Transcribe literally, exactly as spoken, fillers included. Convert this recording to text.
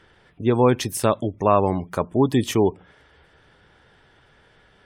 Djevojčica u plavom kaputiću